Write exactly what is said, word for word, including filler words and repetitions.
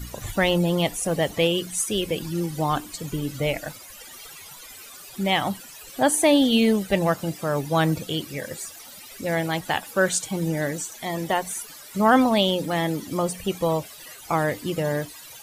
framing it so that they see that you want to be there. Now, let's say you've been working for one to eight years. You're in like that first ten years, and that's normally when most people are either